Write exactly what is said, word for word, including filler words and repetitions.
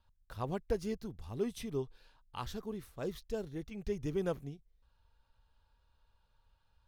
খাবারটা যেহেতু ভালোই ছিল, আশা করি ফাইভ স্টার রেটিংটাই দেবেন আপনি।